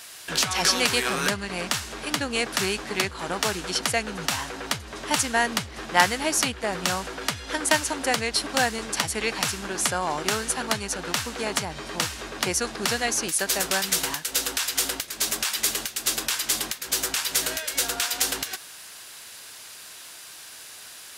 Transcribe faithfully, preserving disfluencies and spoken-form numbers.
자신에게 변명을 해 행동에 브레이크를 걸어버리기 십상입니다. 하지만 나는 할 수 있다며 항상 성장을 추구하는 자세를 가짐으로써 어려운 상황에서도 포기하지 않고 계속 도전할 수 있었다고 합니다.